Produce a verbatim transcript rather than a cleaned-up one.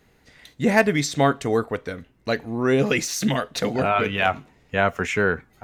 You had to be smart to work with them, like really smart to work uh, with yeah. them. Yeah, for sure.